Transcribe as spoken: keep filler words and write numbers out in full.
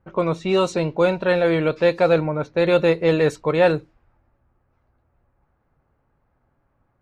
conocido se encuentra en la biblioteca del monasterio de El Escorial.